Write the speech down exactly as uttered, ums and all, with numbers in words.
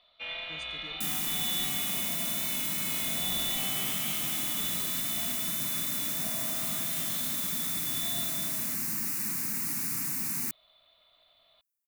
Posteriormente,